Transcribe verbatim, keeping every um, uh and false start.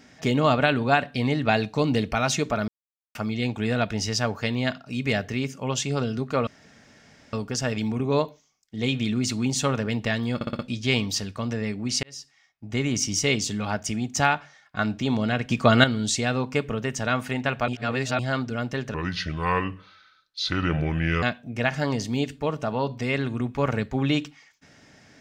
que no habrá lugar en el balcón del palacio para la familia, incluida la princesa Eugenia y Beatriz, o los hijos del duque o la duquesa de Edimburgo, Lady Louise Windsor, de veinte años, y James, el conde de Wessex, de dieciséis. Los activistas antimonárquicos han anunciado que protestarán frente al palacio de Buckingham durante el tradicional ceremonia. Graham Smith, portavoz del grupo Republic